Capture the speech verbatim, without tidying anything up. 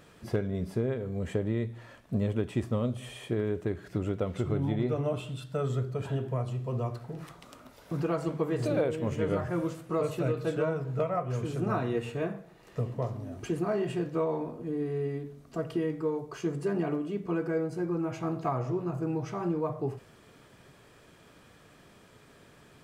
Celnicy musieli nieźle cisnąć tych, którzy tam przychodzili. Mógł donosić też, że ktoś nie płaci podatków? Od razu powiedzmy, też że możliwe. Zacheusz wprost się do tego przyznaje się. Dokładnie. Przyznaje się do y, takiego krzywdzenia ludzi polegającego na szantażu, na wymuszaniu łapów.